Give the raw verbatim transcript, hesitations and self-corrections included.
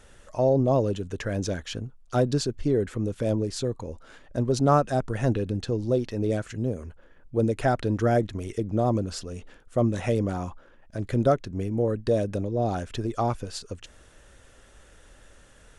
all knowledge of the transaction, I disappeared from the family circle and was not apprehended until late in the afternoon, when the captain dragged me ignominiously from the haymow and conducted me more dead than alive to the office of